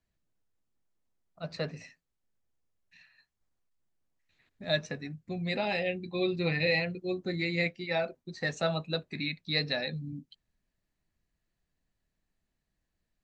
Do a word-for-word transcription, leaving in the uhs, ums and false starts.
अच्छा दीदी। अच्छा दीदी, तो मेरा एंड गोल जो है, एंड गोल तो यही है कि यार कुछ ऐसा मतलब क्रिएट किया जाए।